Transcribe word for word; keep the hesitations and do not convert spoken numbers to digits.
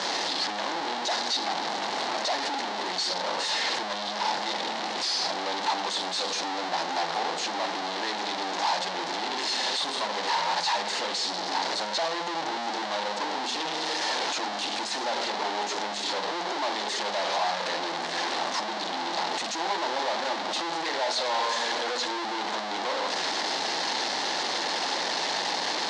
所以我们讲起来，在这种为什么我们行业人他们是说出门难难过，出门因为这个他就有所说的他才出来是他그래서 짧은 공부만을 조금씩 좀 깊이 생각해보고 조금씩 더 꼼꼼하게 들여다봐야 되는 부분들입니다. 뒤쪽으로 넘어가면 천국에 가서 여러 장면들을 봅니다.